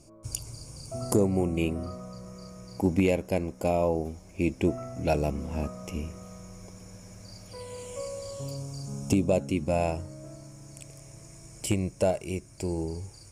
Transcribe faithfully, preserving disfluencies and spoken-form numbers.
Kemuning, kubiarkan kau hidup dalam hati. Tiba-tiba cinta itu